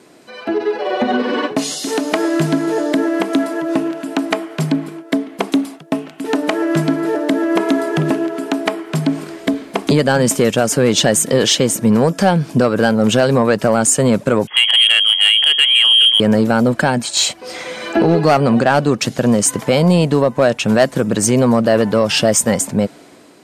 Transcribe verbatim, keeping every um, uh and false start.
jedanaest je časova i šest minuta. Dobar dan vam želim, ovo je talasanje prvog na Ivanov Kadić. U glavnom gradu četrnaest stepeni i duva pojačan vetar brzinom od devet do šesnaest metara.